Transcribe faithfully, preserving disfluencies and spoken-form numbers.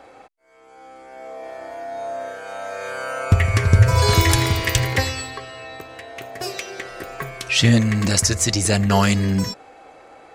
Schön, dass du zu dieser neuen